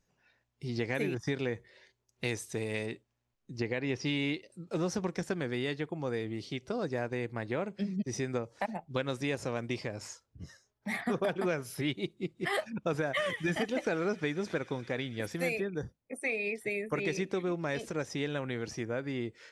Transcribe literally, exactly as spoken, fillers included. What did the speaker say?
Y llegar sí. y decirle, este, llegar y así, no sé por qué hasta me veía yo como de viejito, ya de mayor, diciendo, buenos días, sabandijas. O algo así. O sea, decirles a los pedidos, pero con cariño, ¿sí, sí me entiendes? Sí, sí, Porque sí, sí tuve un maestro sí. así en la universidad y